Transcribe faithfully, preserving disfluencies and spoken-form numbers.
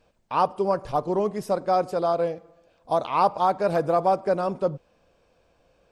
आप तो वहां ठाकुरों की सरकार चला रहे हैं और आप आकर हैदराबाद का नाम तब